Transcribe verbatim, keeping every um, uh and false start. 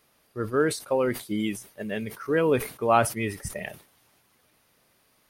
Reverse color keys and an acrylic glass music stand.